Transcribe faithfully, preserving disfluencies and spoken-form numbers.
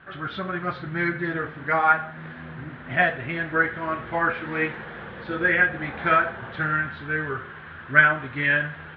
where somebody must have moved it or forgot, had the handbrake on partially, so they had to be cut and turned so they were round again.